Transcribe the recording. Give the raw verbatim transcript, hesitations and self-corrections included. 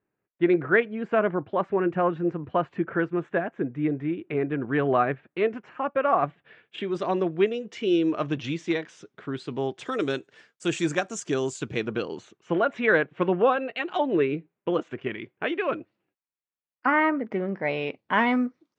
Getting great use out of her plus one intelligence and plus two charisma stats in D and D and in real life. And to top it off, she was on the winning team of the G C X Crucible tournament, so she's got the skills to pay the bills. So let's hear it for the one and only Ballista Kitty. How you doing? I'm doing great. I'm